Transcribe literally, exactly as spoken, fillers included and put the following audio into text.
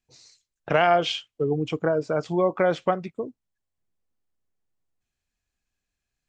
Crash, juego mucho Crash. ¿Has jugado Crash Bandicoot?